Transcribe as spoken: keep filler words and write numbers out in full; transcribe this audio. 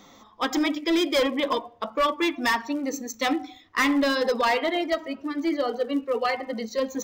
Automatically there will be appropriate matching the system, and uh, the wider range of frequency is also been provided in the digital system.